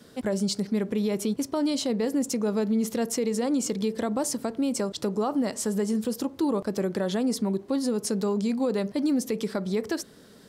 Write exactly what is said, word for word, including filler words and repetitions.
праздничных мероприятий. Исполняющий обязанности главы администрации Рязани Сергей Карабасов отметил, что главное – создать инфраструктуру, которой горожане смогут пользоваться долгие годы. Одним из таких объектов